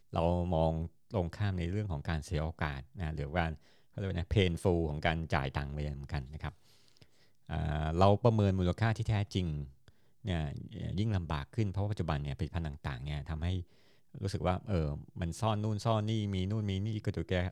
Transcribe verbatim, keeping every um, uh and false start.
เรามองตรงข้ามในเรื่องของการเสียโอกาสนะหรือว่าเขาเรียกว่านะ painful ของการจ่ายตังค์ไปเหมือนกันนะครับเราประเมินมูลค่าที่แท้จริงเนี่ยยิ่งลำบากขึ้นเพราะปัจจุบันเนี่ยผลิตภัณฑ์ต่างๆเนี่ยทำให้รู้สึกว่าเออมันซ่อนนู่นซ่อนนี่มีนู่นมีนี่กระจุก